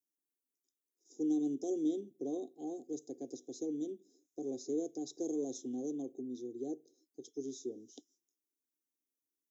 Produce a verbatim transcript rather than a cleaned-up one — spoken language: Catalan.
Fonamentalment, però, ha destacat especialment per la seva tasca relacionada amb el comissariat d'exposicions.